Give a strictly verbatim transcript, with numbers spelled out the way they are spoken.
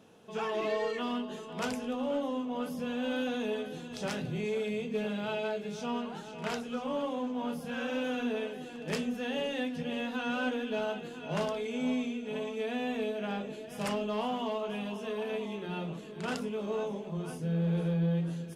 جانان مظلوم حسین شهید ادشان مظلوم حسین ای ذکر هر لب آیینه رب سالار زینب مظلوم حسین